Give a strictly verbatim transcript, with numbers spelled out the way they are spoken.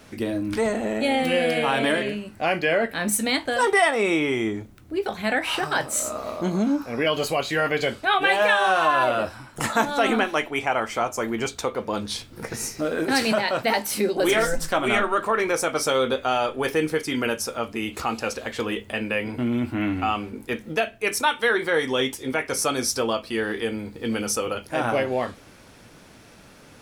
Again. Yay. Yay. I'm Eric. I'm Derek. I'm Samantha. I'm Danny. We've all had our shots. Uh, mm-hmm. And we all just watched Eurovision. Oh my yeah. god! I thought you meant like we had our shots, like we just took a bunch. No, I mean that that too. Let's we are, it's coming we up. are recording this episode uh, within fifteen minutes of the contest actually ending. Mm-hmm. Um, it, that it's not very very late. In fact, the sun is still up here in, in Minnesota. And ah. quite warm.